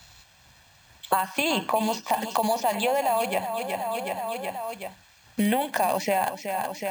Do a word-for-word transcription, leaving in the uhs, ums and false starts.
Así, como, como salió de la olla. Nunca, o sea, o sea, o sea.